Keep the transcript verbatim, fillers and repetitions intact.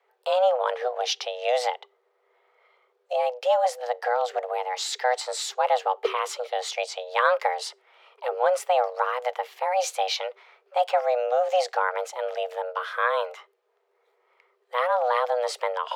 anyone who wished to use it. The idea was that the girls would wear their skirts and sweaters while passing through the streets of Yonkers, and once they arrived at the ferry station, they could remove these garments and leave them behind. That allowed them to spend the